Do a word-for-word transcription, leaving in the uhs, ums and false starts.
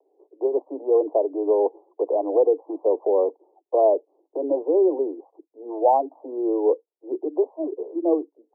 Data Studio inside of Google with analytics and so forth. But in the very least, you want to, this is, you know,